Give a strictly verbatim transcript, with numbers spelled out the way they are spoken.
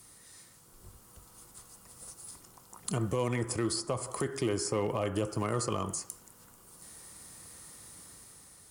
I'm burning through stuff quickly so I get to my Ursulines.